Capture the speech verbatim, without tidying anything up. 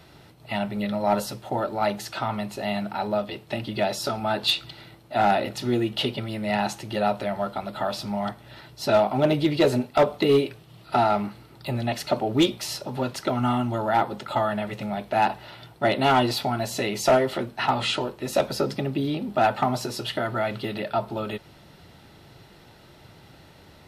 and I've been getting a lot of support, likes, comments, and I love it. Thank you guys so much. Uh, it's really kicking me in the ass to get out there and work on the car some more. So I'm going to give you guys an update um, in the next couple weeks of what's going on, where we're at with the car and everything like that. Right now, I just want to say sorry for how short this episode's going to be, but I promised a subscriber I'd get it uploaded